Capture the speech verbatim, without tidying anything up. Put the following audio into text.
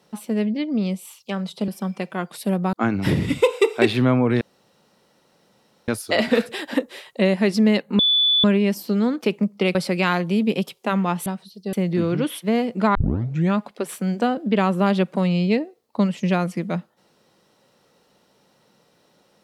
Bahsedebilir miyiz? Yanlış hatırlamıyorsam tekrar kusura bak Aynen. Hajime Moriyasu. Evet. Eee, Hajime Moriyasu'nun teknik direkt başa geldiği bir ekipten bahsediyoruz Hı hı. ve galiba Dünya Kupası'nda biraz daha Japonya'yı konuşacağız gibi.